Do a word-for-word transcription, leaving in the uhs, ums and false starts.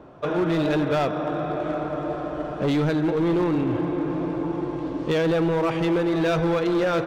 أولي الألباب أيها المؤمنون اعلموا رحمني الله وإياكم